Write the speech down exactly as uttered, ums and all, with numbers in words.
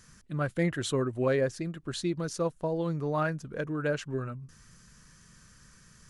In my fainter sort of way, I seemed to perceive myself following the lines of Edward Ashburnham.